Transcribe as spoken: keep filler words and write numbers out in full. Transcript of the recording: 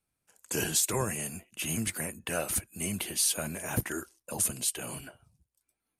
The historian James Grant Duff named his son after Elphinstone.